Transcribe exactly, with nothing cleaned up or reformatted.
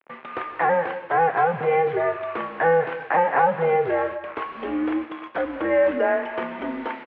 umbrella, uh, uh, umbrella, umbrella.